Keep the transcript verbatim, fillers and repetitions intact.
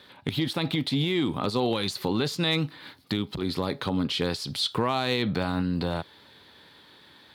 A huge thank you to you, as always, for listening. Do please like, comment, share, subscribe, and uh,